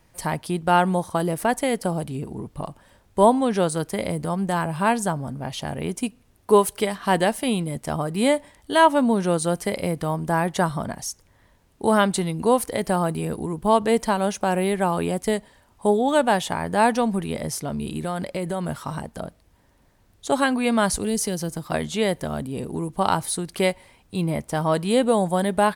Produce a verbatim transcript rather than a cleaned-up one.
تاکید بر مخالفت اتحادیه اروپا با مجازات اعدام در هر زمان و شرایطی گفت که هدف این اتحادیه لغو مجازات اعدام در جهان است. او همچنین گفت اتحادیه اروپا به تلاش برای رعایت حقوق بشر در جمهوری اسلامی ایران ادامه خواهد داد. سخنگوی مسئول سیاست خارجی اتحادیه اروپا افزود که این اتحادیه به عنوان بخش